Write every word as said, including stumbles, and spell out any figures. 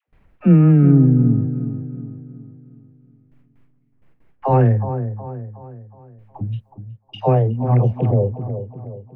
うーん。はい。はい、なるほど。